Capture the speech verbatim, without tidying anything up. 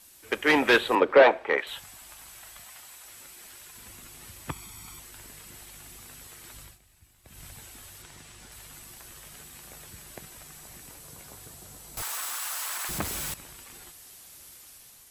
Between this and the crankcase.